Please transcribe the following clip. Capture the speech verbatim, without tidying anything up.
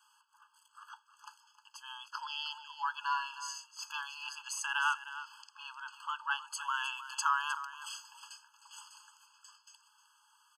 It's very clean, organized, it's very easy to set up, be able to plug right into my guitar amp.